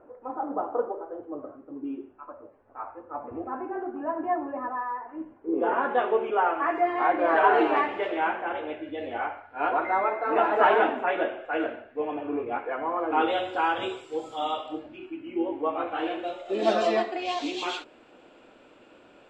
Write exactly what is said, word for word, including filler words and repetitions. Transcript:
Masa lu baper gua katanya cuma berantem di apa tuh? Kafe, kafe. Tapi kan lu bilang dia melihara Rizky. Enggak ada, gua bilang. Ada. Ada. Cari netizen ya, cari netizen ya. Wartawan-wartawan. Enggak, silent, silent, silent. Gua ngomong dulu ya. Ya ngomong lagi. Kalian cari uh, bukti video gua katain. Ini mas.